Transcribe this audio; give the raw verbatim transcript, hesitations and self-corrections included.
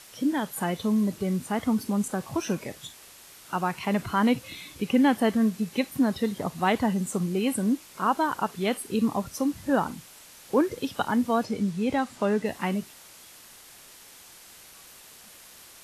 Kinderzeitung mit dem Zeitungsmonster Kruschel gibt. Aber keine Panik, die Kinderzeitung, die gibt's natürlich auch weiterhin zum Lesen, aber ab jetzt eben auch zum Hören. Und ich beantworte in jeder Folge eine